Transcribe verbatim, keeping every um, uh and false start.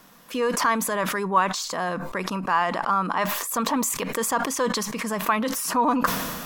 few times that I've rewatched uh, Breaking Bad, um, I've sometimes skipped this episode just because I find it so uncomfortable.